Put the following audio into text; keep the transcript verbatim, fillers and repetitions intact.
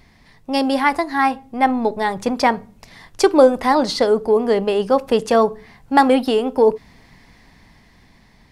Ngày mười hai tháng hai năm một nghìn chín trăm, chúc mừng tháng lịch sử của người Mỹ gốc Phi Châu, màn biểu diễn của